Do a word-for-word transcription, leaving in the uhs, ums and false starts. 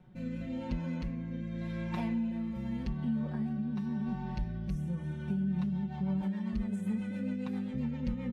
Em nói yêu anh rồi tình quá dễ.